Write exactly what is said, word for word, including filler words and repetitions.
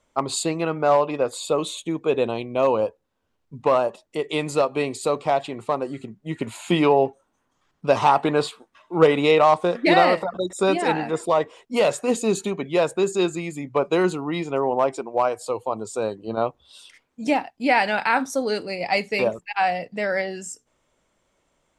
I'm singing a melody that's so stupid and I know it, but it ends up being so catchy and fun that you can you can feel the happiness radiate off it. Yes. You know, if that makes sense. Yeah. And you're just like, yes, this is stupid. Yes, this is easy, but there's a reason everyone likes it and why it's so fun to sing, you know? Yeah, yeah, no, absolutely. I think yeah. that there is